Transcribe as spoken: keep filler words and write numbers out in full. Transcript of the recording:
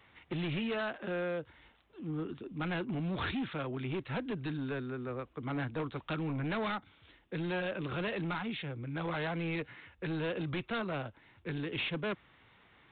اللي هي آه معناها مخيفة، واللي هي تهدد معناها دولة القانون، من نوع الغلاء المعيشة، من نوع يعني البطالة، الشباب